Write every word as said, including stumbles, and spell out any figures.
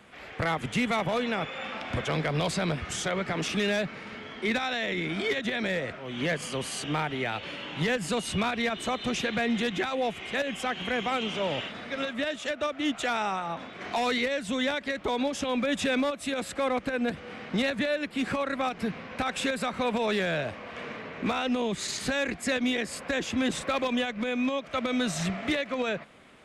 Prawdziwa wojna. Pociągam nosem, przełykam ślinę i dalej jedziemy. O Jezus Maria, Jezus Maria, co tu się będzie działo w Kielcach w rewanżu? Lwie się do bicia. O Jezu, jakie to muszą być emocje, skoro ten niewielki Chorwat tak się zachowuje. Manu, z sercem jesteśmy z tobą, jakbym mógł, to bym zbiegł